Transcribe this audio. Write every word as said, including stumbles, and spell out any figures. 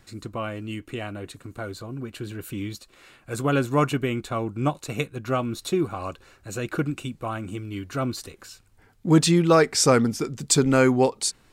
to buy a new piano to compose on, which was refused, as well as Roger being told not to hit the drums too hard as they couldn't keep buying him new drumsticks. Would you like, Simon, to know what